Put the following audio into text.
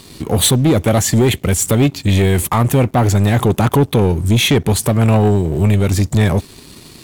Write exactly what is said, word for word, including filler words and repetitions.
osoby a teraz si vieš predstaviť, že v Antwerpách za nejakou takouto vyššie postavenou univerzitne